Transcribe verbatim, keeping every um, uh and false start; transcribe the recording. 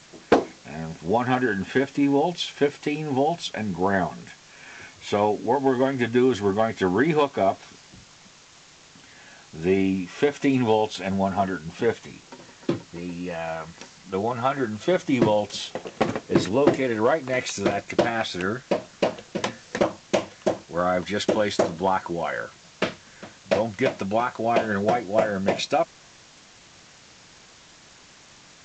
and one hundred fifty volts, fifteen volts, and ground. So what we're going to do is we're going to rehook up the fifteen volts and one hundred fifty. The, uh, the one hundred fifty volts is located right next to that capacitor where I've just placed the black wire. Don't get the black wire and white wire mixed up.